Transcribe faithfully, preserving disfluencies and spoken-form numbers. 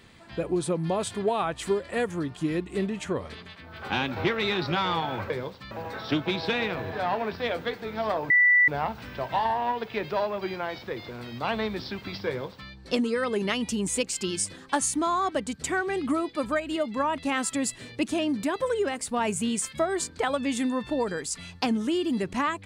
that was a must-watch for every kid in Detroit. And here he is now, Sales. Soupy Sales. Yeah, I want to say a great big hello now to all the kids all over the United States. And my name is Soupy Sales. In the early nineteen sixties, a small but determined group of radio broadcasters became W X Y Z's first television reporters, and leading the pack